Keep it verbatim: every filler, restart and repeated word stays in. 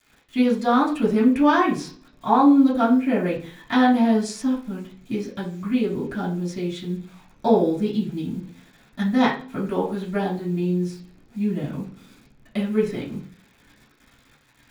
She has danced with him twice, on the contrary, and has suffered his agreeable conversation all the evening. And that, from Dorcas Brandon, means, you know, everything.